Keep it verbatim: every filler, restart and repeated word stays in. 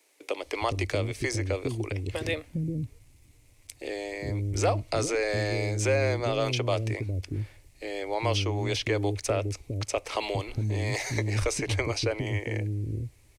את המתמטיקה ופיזיקה וכולי. מדהים. זהו, אז זה מהרעיון שבאתי. הוא אמר שהוא ישקיע בו קצת, קצת המון, יחסית למה שאני